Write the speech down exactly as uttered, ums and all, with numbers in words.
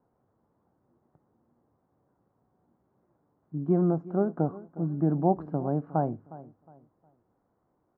где в настройках у сбербокса wi fi